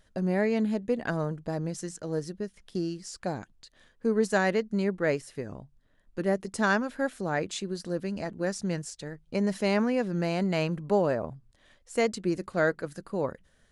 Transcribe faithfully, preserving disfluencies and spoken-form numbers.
Amarian had been owned by Missus Elizabeth Key Scott, who resided near Braceville, but at the time of her flight she was living at Westminster in the family of a man named Boyle, said to be the clerk of the court.